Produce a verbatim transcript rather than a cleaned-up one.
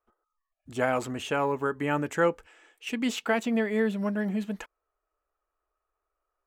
Giles and Michelle over at Beyond the Trope should be scratching their ears and wondering who's been talking.